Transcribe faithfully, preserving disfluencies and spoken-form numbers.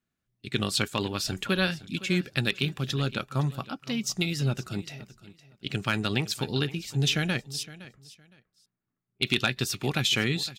You can also follow us on Twitter, YouTube, and at gamepodular dot com for updates, news, and other content. You can find the links for all of these in the show notes. If you'd like to support our shows,